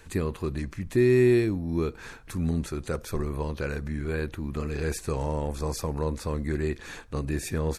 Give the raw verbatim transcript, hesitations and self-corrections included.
T'es entre députés où euh, tout le monde se tape sur le ventre à la buvette ou dans les restaurants en faisant semblant de s'engueuler dans des séances